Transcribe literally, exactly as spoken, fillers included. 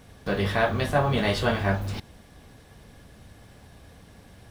สวัสดีครับไม่ทราบว่ามีอะไรช่วยไหมครับ